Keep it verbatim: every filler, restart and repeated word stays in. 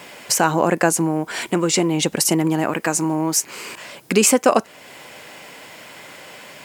dosáhl orgazmu, nebo ženy, že prostě neměly orgasmus. Když se to od